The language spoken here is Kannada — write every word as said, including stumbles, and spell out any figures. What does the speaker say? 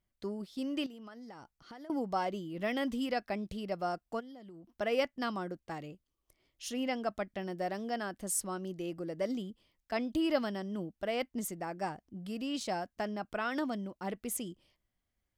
ಮತ್ತು ಹಿಂದಿಲಿ ಮಲ್ಲ ಹಲವು ಬಾರಿ ರಣಧೀರ ಕಂಠೀರವ ಕೊಲ್ಲಲು ಪ್ರಯತ್ನ ಮಾಡುತ್ತಾರೆ. ಶ್ರೀರಂಗಪಟ್ಟಣದ ರಂಗನಾಥಸ್ವಾಮಿ ದೇಗುಲದಲ್ಲಿ ಕಂಠೀರವನನ್ನು ಪ್ರಯತ್ನಿಸಿದಾಗ ಗಿರೀಶ ತನ್ನ ಪ್ರಾಣವನ್ನು ಅರ್ಪಿಸಿ